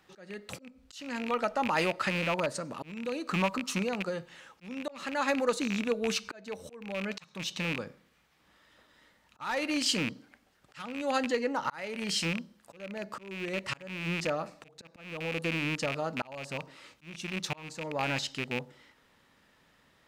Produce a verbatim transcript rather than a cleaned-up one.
까지 통칭한 걸 갖다 마요카인이라고 해서 운동이 그만큼 중요한 거예요. 운동 하나 함으로써 이백오십 가지 호르몬을 작동시키는 거예요. 아이리싱, 당뇨 환자에게는 아이리싱, 그 다음에 그 외에 다른 인자, 복잡한 영어로 된 인자가 나와서 인슐린 저항성을 완화시키고